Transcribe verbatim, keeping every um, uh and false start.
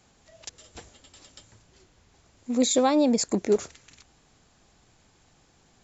выживание без купюр